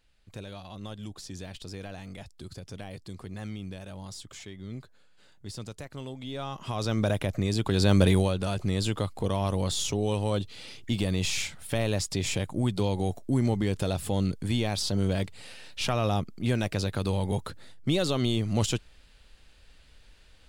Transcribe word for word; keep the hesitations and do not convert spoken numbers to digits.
tényleg a, a nagy luxizást azért elengedtük, tehát rájöttünk, hogy nem mindenre van szükségünk. Viszont a technológia, ha az embereket nézzük, vagy az emberi oldalt nézzük, akkor arról szól, hogy igenis fejlesztések, új dolgok, új mobiltelefon, vé er szemüveg, salala, jönnek ezek a dolgok. Mi az, ami most, hogy